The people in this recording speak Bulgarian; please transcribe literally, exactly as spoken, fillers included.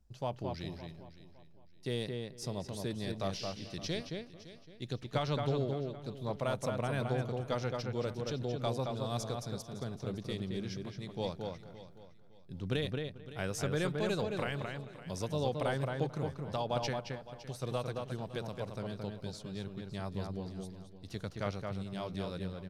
това положение. Те са на последния етаж и тече, и като кажат долу, като направят събрание, долу като кажат, че горе тече, долу казват за нас, като са неспокойни тръбите и не мирише, пък никога да кажат. Добре, айде да съберем пари, да оправим мазата, да оправим покрива. Да, обаче по средата, като има пет апартамента от пенсионери, които нямат възможност. И те като кажат, ние няма да дадем